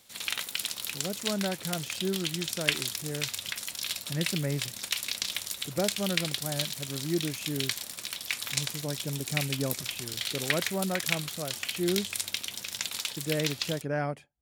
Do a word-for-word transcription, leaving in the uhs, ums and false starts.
The Let's Run dot com shoe review site is here, and it's amazing. The best runners on the planet have reviewed their shoes, and this is like them to become the Yelp of shoes. Go to Let's Run dot com slash shoes today to check it out.